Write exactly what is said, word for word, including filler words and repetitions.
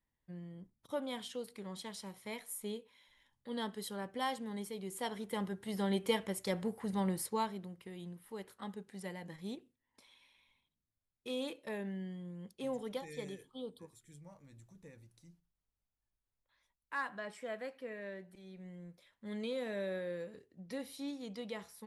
Mmh, première chose que l'on cherche à faire, c'est on est un peu sur la plage, mais on essaye de s'abriter un peu plus dans les terres parce qu'il y a beaucoup de vent le soir et donc heu, il nous faut être un peu plus à l'abri et hem et Et on du coup, regarde s'il y a des t'es... fruits autour. Excuse-moi, mais du coup, t'es avec qui? Ah bah, je suis avec, heu, des, mmh, on est, heu, deux filles et deux garçons.